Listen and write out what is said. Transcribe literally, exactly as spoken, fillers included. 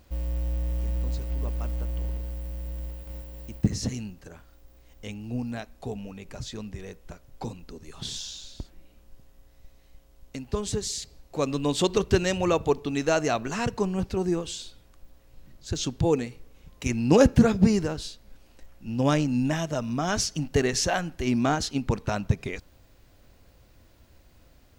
Y entonces tú lo apartas todo y te centras en una comunicación directa con tu Dios. Entonces, cuando nosotros tenemos la oportunidad de hablar con nuestro Dios, se supone que en nuestras vidas no hay nada más interesante y más importante que eso.